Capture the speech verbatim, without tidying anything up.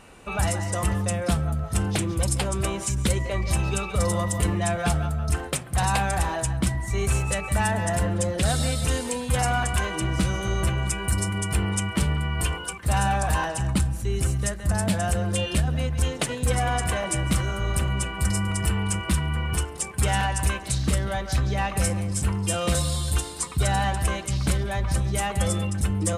Buy some Ferrari. She make a mistake and she go go off in the rock. Carol, sister Carol, me love you to me heart and soul. Carol, sister Carol, me love you to me heart and soul. Can't take Sharon, she again, no. Can't take Sharon, she again, no.